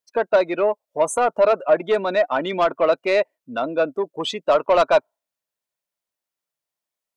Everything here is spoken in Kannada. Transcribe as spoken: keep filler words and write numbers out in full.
ಅಚ್ಚುಕಟ್ಟಾಗಿರೋ ಹೊಸ ತರದ್ ಅಡ್ಗೆ ಮನೆ ಅಣಿ ಮಾಡ್ಕೊಳಕ್ಕೆ ನಂಗಂತೂ ಖುಷಿ ತಡ್ಕೊಳಕ್